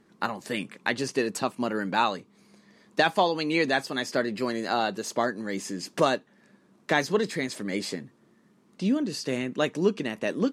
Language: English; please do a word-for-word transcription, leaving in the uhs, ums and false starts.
I don't think. I just did a Tough Mudder in Bali. That following year, that's when I started joining uh, the Spartan races. But, guys, what a transformation. Do you understand? Like, looking at that, look